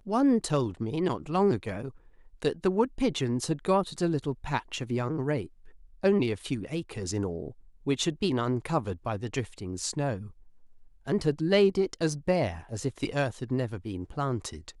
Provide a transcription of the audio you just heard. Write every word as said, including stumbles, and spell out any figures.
One told me not long ago that the wood pigeons had got at a little patch of young rape, only a few acres in all, which had been uncovered by the drifting snow, and had laid it as bare as if the earth had never been planted.